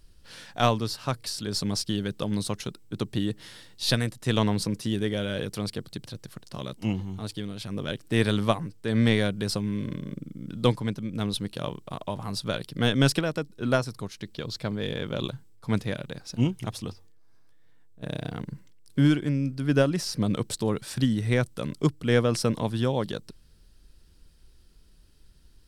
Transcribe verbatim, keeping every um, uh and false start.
Aldous Huxley som har skrivit om någon sorts utopi. Känner inte till honom som tidigare. Jag tror han skrev på typ trettio-fyrtiotalet. Mm. Han har skrivit några kända verk. Det är relevant. Det är mer det som... De kommer inte nämna så mycket av, av hans verk. Men, men jag ska läsa ett, läsa ett kort stycke och så kan vi väl kommentera det sen. Mm, absolut. Um, ur individualismen uppstår friheten, upplevelsen av jaget.